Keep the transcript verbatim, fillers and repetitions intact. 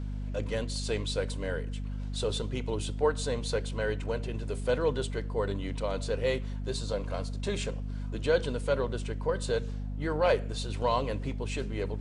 against same-sex marriage. So some people who support same-sex marriage went into the federal district court in Utah and said, hey, this is unconstitutional. The judge in the federal district court said, you're right, this is wrong, and people should be able to